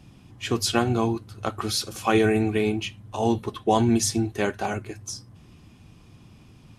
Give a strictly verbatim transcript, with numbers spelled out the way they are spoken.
Shots rang out across a firing range, all but one missing their targets.